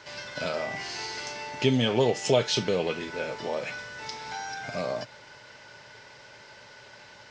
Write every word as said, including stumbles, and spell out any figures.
Uh, give me a little flexibility that way. Uh,